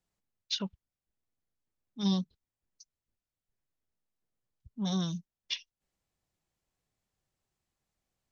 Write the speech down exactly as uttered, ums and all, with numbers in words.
是，嗯嗯